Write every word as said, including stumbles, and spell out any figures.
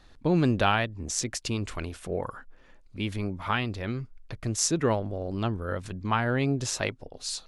Bowman died in sixteen twenty-four, leaving behind him a considerable number of admiring disciples.